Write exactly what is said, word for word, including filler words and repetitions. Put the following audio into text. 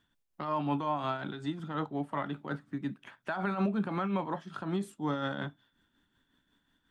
اه موضوع آه، لذيذ، خلي بالك بيوفر عليك وقت كتير جدا. انت عارف ان انا ممكن كمان ما بروحش الخميس و...